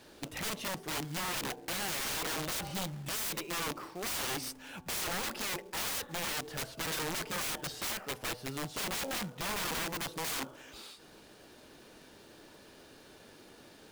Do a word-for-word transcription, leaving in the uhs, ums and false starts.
intention for you and I and what he did in Christ by looking at the Old Testament and looking at the sacrifices. And so what we're doing over this month